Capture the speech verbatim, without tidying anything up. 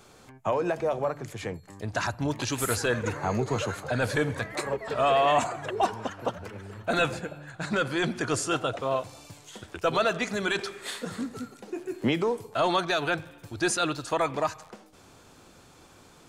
هقول لك ايه اخبارك الفشنك؟ انت هتموت تشوف الرسائل دي. هموت واشوفها. انا فهمتك. اه انا ف... انا فهمت قصتك. اه طب ما انا اديك نمرته. ميدو او مجدي عبد الغني وتسال وتتفرج براحتك.